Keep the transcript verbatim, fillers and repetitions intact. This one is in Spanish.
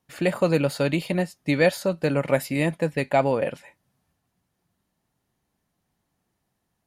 Reflejo de los orígenes diversos de los residentes de Cabo Verde.